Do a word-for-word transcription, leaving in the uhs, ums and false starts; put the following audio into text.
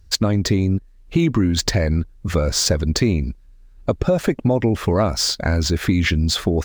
nineteen, Hebrews ten, verse seventeen. A perfect model for us, as Ephesians four